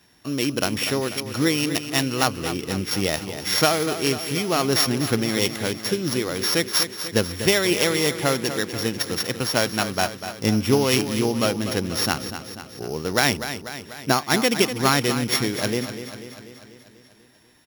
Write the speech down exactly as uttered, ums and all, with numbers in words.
me, but I'm sure it's green and lovely in Seattle. So if you are listening from area code two zero six, the very area code that represents this episode number, enjoy your moment in the sun or the rain. Now, I'm going to get right into a